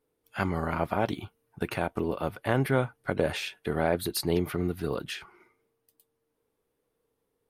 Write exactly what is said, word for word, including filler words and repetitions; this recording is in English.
Amaravati, the capital of Andhra Pradesh, derives its name from the village.